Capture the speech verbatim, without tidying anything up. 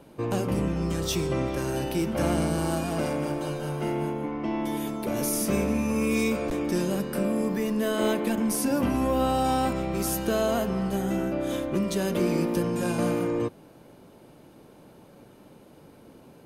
Agungnya cinta kita, kasih telah ku binakan sebuah istana menjadi tanda